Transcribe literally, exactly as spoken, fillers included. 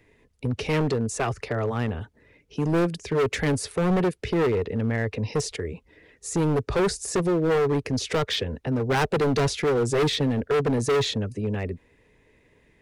In Camden, South Carolina, he lived through a transformative period in American history, seeing the post-Civil War Reconstruction and the rapid industrialization and urbanization of the United States.